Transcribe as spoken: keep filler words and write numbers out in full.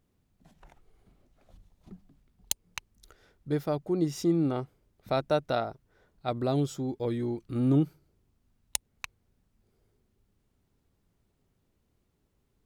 Befa kuni sinna fa tata ablansu oyu nu.